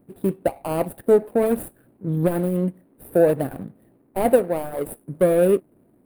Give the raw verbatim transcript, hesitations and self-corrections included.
to keep the obstacle course running for them. Otherwise, they